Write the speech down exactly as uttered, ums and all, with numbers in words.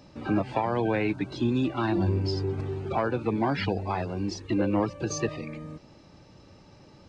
from the faraway Bikini Islands, part of the Marshall Islands in the North Pacific.